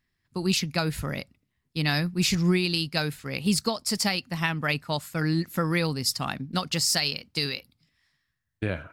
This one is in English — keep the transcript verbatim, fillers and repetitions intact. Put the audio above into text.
but we should go for it. You know, we should really go for it. He's got to take the handbrake off for for real this time, not just say it, do it. Yeah,